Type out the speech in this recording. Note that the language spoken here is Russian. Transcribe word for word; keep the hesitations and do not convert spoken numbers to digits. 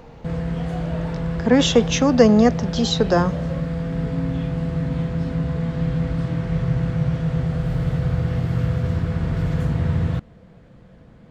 крыша чудо нет иди сюда